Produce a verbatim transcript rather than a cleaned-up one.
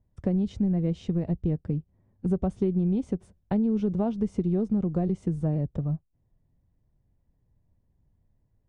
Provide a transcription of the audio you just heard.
с конечной навязчивой опекой. За последний месяц они уже дважды серьезно ругались из-за этого.